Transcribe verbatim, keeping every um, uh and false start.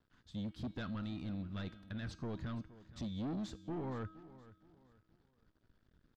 So you keep that money in like an escrow account to use, or